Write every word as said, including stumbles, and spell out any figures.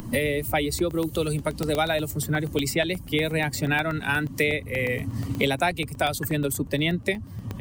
eh, falleció producto de los impactos de bala de los funcionarios policiales que reaccionaron ante eh, el ataque que estaba sufriendo el subteniente.